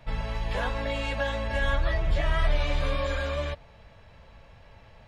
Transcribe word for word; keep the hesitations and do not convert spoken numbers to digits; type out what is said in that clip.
Kami bangga menjadi